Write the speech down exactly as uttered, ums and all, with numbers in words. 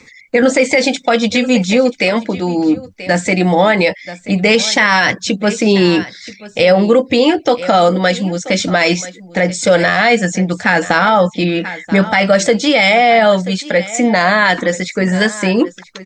Eu não sei se a gente pode dividir o tempo do, da cerimônia e deixar, tipo assim, é um grupinho tocando umas músicas mais tradicionais, assim, do casal, que meu pai gosta de Elvis, Frank Sinatra, essas coisas assim.